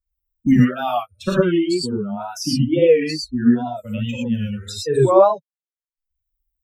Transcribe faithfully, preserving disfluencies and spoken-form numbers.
We are not attorneys, we're not C P As, we're not financial managers as well.